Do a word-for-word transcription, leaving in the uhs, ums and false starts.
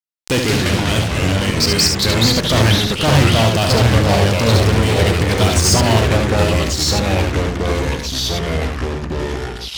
tekemään. Niin siis siellä on niitä kahden, niitä kahden kaltaisia pelaa ja toisaalta niitäkin teketään samaan aikaan.